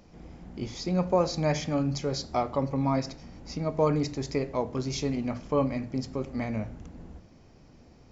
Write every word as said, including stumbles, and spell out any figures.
If Singapore's national interests are compromised, Singapore needs to state our position in A firm and principled manner.